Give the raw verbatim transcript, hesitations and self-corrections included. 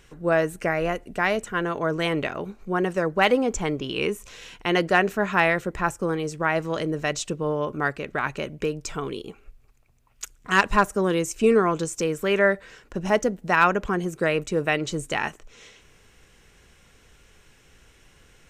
was Gaetano Orlando, one of their wedding attendees, and a gun for hire for Pasqualoni's rival in the vegetable market racket, Big Tony. At Pasqualoni's funeral just days later, Peppetta vowed upon his grave to avenge his death.